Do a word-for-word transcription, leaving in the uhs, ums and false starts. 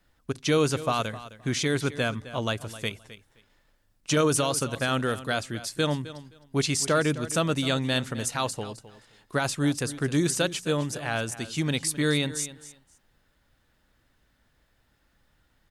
with Joe as a father who shares with them a life of faith. Joe is also the founder of Grassroots Film, which he started with some of the young men from his household. Grassroots has produced such films as The Human Experience,